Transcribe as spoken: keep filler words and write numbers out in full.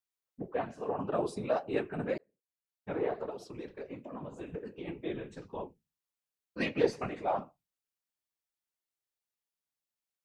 Cancel வாங்குற அவசியம் இல்லை, ஏற்கனவே நிறைய தடவை சொல்லியிருக்கேன். இப்போ நம்ம ஜெட்டுக்கு ஏன் பேர் வச்சிருக்கோம், ரீப்ளேஸ் பண்ணிக்கலாம்.